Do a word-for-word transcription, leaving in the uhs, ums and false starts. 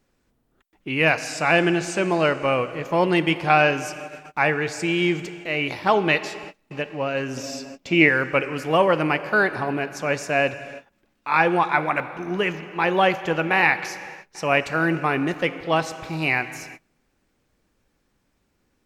Yes, I am in a similar boat, if only because I received a helmet that was tier, but it was lower than my current helmet, so I said, I want I want to live my life to the max. So I turned my Mythic Plus pants